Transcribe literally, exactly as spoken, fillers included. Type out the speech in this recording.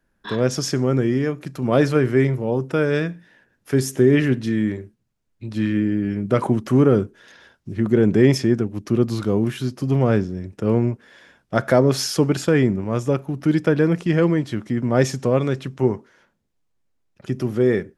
Então essa semana aí é o que tu mais vai ver em volta é festejo de, de da cultura rio-grandense aí, da cultura dos gaúchos e tudo mais, né? Então acaba se sobressaindo, mas da cultura italiana que realmente o que mais se torna é tipo que tu vê